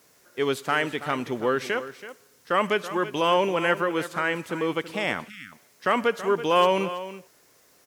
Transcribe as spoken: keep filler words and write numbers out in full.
It was time to come to worship. Trumpets were blown whenever it was time to move a camp. Trumpets were blown